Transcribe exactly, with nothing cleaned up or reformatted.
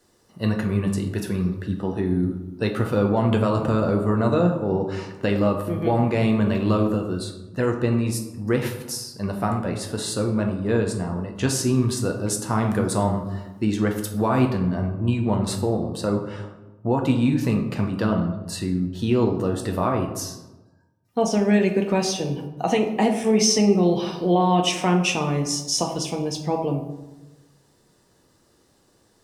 in the community between people who they prefer one developer over another, or they love mm-hmm. one game and they loathe others. There have been these rifts in the fan base for so many years now, and it just seems that as time goes on, these rifts widen and new ones form. So what do you think can be done to heal those divides? That's a really good question. I think every single large franchise suffers from this problem.